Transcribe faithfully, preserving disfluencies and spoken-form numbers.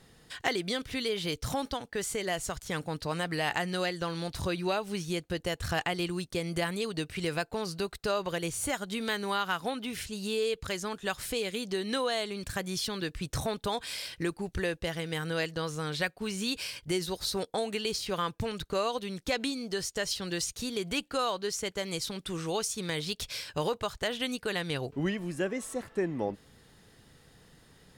Allez, bien plus léger, trente ans que c'est la sortie incontournable à Noël dans le Montreuillois. Vous y êtes peut-être allé le week-end dernier ou depuis les vacances d'octobre. Les Serres du Manoir à Randuflier présentent leur féerie de Noël, une tradition depuis trente ans. Le couple père et mère Noël dans un jacuzzi, des oursons anglais sur un pont de corde, une cabine de station de ski. Les décors de cette année sont toujours aussi magiques. Reportage de Nicolas Méraud. Oui, vous avez certainement